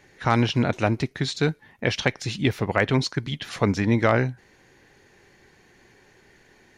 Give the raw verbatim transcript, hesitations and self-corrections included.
der afrikanischen Atlantikküste erstreckt sich ihr Verbreitungsgebiet von Senegal